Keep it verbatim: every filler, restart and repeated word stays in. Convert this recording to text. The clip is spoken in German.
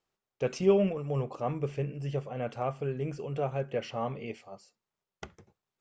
Datierung und Monogramm befinden sich auf einer Tafel links unterhalb der Scham Evas.